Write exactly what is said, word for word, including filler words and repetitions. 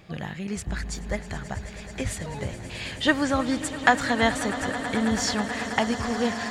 de la release party d'Altarba et Sunday. Je vous invite à travers cette émission à découvrir